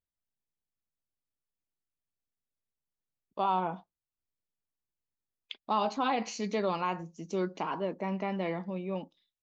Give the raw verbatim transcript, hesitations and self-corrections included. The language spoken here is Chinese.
哇哇，我超爱吃这种辣子鸡，就是炸的干干的，然后用